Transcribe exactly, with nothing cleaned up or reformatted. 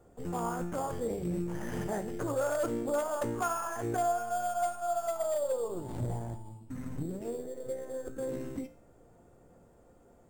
my tummy and close up my nose. Let me see.